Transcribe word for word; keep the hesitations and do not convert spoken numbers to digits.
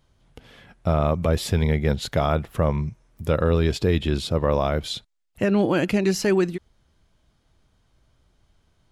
uh, by sinning against God from the earliest ages of our lives. And can I just say with your